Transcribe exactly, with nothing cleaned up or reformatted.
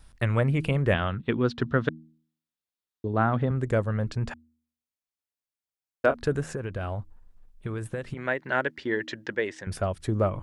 And when he came down, it was to prevent to allow him the government and up to the citadel. It was that he might not appear to debase himself too low.